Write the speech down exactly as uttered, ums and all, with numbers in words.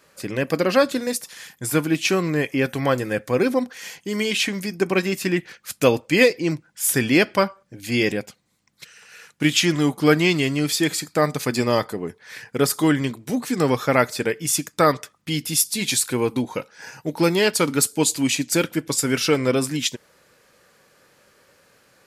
Подражательность, завлеченная и отуманенная порывом, имеющим вид добродетели, в толпе им слепо верят. Причины уклонения не у всех сектантов одинаковы. Раскольник буквенного характера и сектант пиетистического духа уклоняются от господствующей церкви по совершенно различным